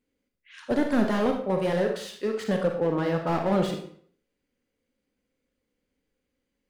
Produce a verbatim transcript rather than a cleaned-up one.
Otetaan tähän loppuun vielä yksi, yksi näkökulma, joka on